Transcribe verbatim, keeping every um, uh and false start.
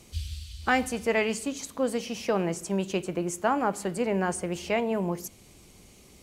Антитеррористическую защищенность мечети Дагестана обсудили на совещании у муфти.